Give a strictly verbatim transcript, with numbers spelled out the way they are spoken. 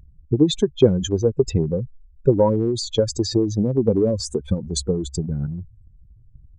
The district judge was at the table, the lawyers, justices, and everybody else that felt disposed to dine.